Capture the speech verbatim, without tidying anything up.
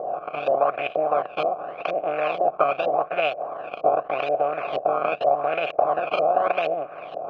नहीं